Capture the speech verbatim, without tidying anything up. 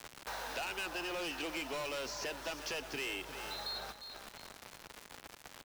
Damjan Danilović, drugi gol, sedam četiri.